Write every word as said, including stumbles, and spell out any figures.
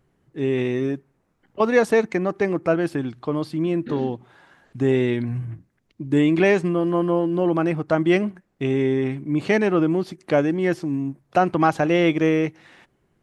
Eh, Podría ser que no tengo tal vez el conocimiento de, de inglés, no, no, no, no lo manejo tan bien. Eh, mi género de música de mí es un tanto más alegre.